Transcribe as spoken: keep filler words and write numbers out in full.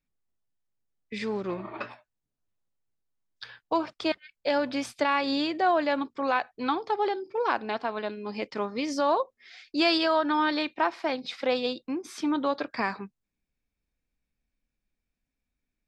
Juro. Porque eu distraída, olhando pro lado, não tava olhando pro lado, né? Eu tava olhando no retrovisor, e aí eu não olhei pra frente, freiei em cima do outro carro.